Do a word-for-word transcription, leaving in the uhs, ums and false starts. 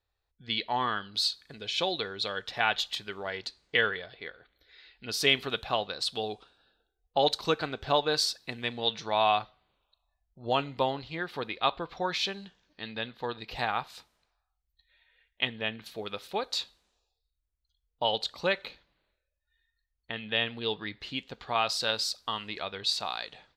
the arms and the shoulders are attached to the right area here. And the same for the pelvis. We'll alt-click on the pelvis, and then we'll draw one bone here for the upper portion, and then for the calf, and then for the foot, alt-click, and then we'll repeat the process on the other side.